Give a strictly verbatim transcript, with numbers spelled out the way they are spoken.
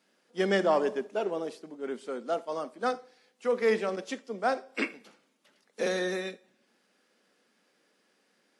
Yemeğe davet ettiler. Bana işte bu görevi söylediler falan filan. Çok heyecanlı çıktım ben. Eee...